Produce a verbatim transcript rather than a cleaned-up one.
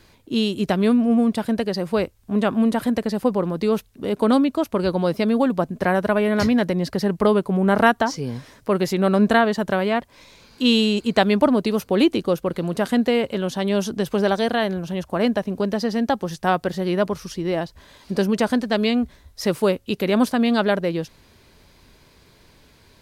Y, y también hubo mucha gente que se fue, mucha, mucha gente que se fue por motivos económicos, porque como decía mi abuelo, para entrar a trabajar en la mina tenías que ser prove como una rata, sí. porque si no, no entrabas a trabajar. Y, y también por motivos políticos, porque mucha gente en los años después de la guerra, en los años cuarenta, cincuenta, sesenta, pues estaba perseguida por sus ideas. Entonces mucha gente también se fue y queríamos también hablar de ellos.